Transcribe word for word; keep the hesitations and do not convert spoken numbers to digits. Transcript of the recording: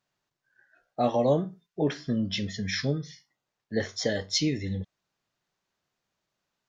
Aɣrum ur t-tenǧim temcumt, la tettɛettib di lemsaq.